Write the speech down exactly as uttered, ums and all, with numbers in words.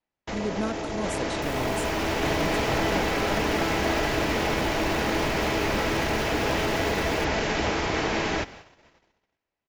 You would not call such laws.